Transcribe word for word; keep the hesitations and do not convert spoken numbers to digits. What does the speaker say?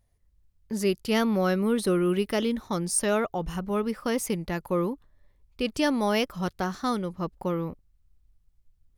যেতিয়া মই মোৰ জৰুৰীকালীন সঞ্চয়ৰ অভাৱৰ বিষয়ে চিন্তা কৰোঁ তেতিয়া মই এক হতাশা অনুভৱ কৰোঁ।